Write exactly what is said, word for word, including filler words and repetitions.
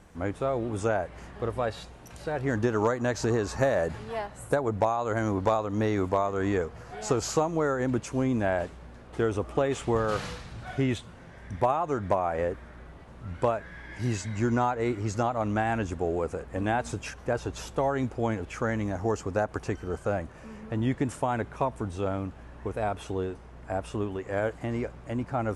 So what was that? But if I sat here and did it right next to his head, yes, that would bother him, it would bother me, it would bother you. Yes. So somewhere in between that, there's a place where he's bothered by it, but he's you're not a, he's not unmanageable with it, and that's a that's a starting point of training that horse with that particular thing. Mm-hmm. And you can find a comfort zone with absolute absolutely any any kind of